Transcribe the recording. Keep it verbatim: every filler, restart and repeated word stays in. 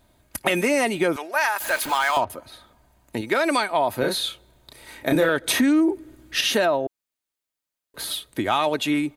And then you go to the left, that's my office. And you go into my office, and there are two shelves, theology,